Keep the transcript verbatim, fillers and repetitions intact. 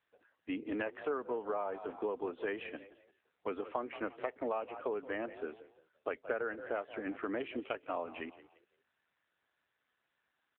The inexorable rise of globalization was a function of technological advances like better and faster information technology,